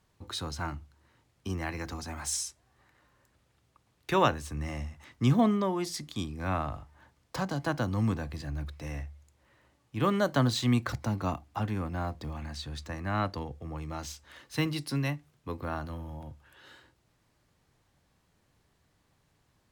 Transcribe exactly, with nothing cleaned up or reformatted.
奥翔さん、いいねありがとうございます。今日はですね、日本のウイスキーがただただ飲むだけじゃなくて、いろんな楽しみ方があるよなという話をしたいなと思います。先日ね、僕はあの